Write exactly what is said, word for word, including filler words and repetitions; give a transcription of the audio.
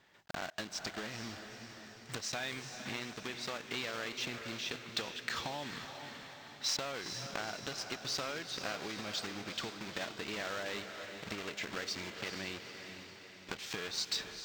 uh, Instagram the same, and the website e r a championship dot com. So, uh, this episode, uh, we mostly will be talking about the E R A, the Electric Racing Academy, but first,